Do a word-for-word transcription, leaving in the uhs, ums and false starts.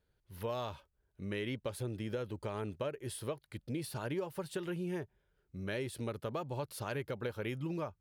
واہ! میری پسندیدہ دکان پر اس وقت کتنی ساری آفرز چل رہی ہیں۔ میں اس مرتبہ بہت سارے کپڑے خرید لوں گا۔